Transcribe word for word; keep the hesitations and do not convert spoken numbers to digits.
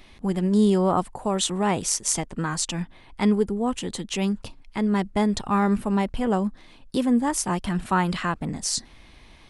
"With a meal of coarse rice," said the master, "and with water to drink, and my bent arm for my pillow, even thus I can find happiness."